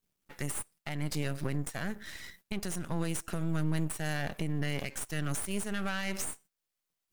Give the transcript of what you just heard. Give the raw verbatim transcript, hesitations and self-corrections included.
this energy of winter. It doesn't always come when winter in the external season arrives.